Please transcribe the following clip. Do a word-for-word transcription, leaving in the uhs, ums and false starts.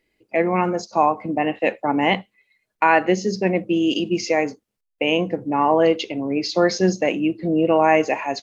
Everyone on this call can benefit from it. Uh, this is going to be E B C I's bank of knowledge and resources that you can utilize. It has